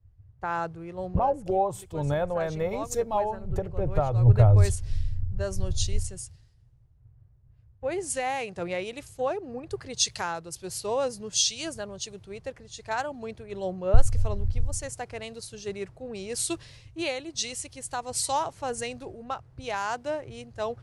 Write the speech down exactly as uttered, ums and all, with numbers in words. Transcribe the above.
do Elon Musk. Mau gosto, né? Não é nem ser mal interpretado, no caso. Logo depois das notícias. Pois é, então, e aí ele foi muito criticado. As pessoas no X, né, no antigo Twitter, criticaram muito o Elon Musk, falando o que você está querendo sugerir com isso. E ele disse que estava só fazendo uma piada e então